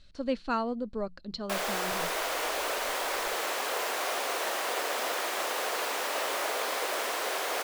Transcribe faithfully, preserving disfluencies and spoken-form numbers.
So they followed the brook until they found her.